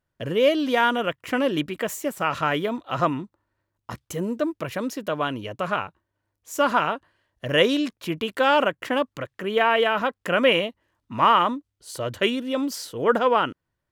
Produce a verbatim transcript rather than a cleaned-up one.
रेल्यानरक्षणलिपिकस्य साहाय्यम् अहम् अत्यन्तं प्रशंसितवान् यतः सः रैल्चिटिकारक्षणप्रक्रियायाः क्रमे मां सधैर्यं सोढवान्।